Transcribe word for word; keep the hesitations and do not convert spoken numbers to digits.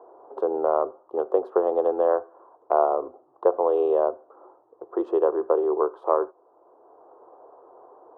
And, uh, you know, thanks for hanging in there. Um, definitely uh, appreciate everybody who works hard.